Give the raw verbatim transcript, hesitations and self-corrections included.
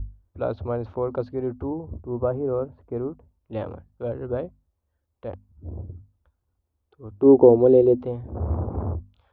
Plus minus four का square root two, to बाहर और square root eleven divided by ten. तो two common ले लेते हैं,